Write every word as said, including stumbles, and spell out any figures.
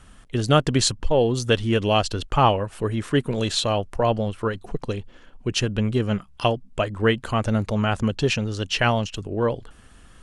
It is not to be supposed that he had lost his power, for he frequently solved problems very quickly, which had been given out by great continental mathematicians as a challenge to the world.